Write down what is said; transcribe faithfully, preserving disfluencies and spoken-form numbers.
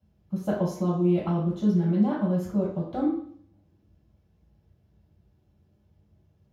sa oslavuje alebo čo znamená, ale skôr o tom,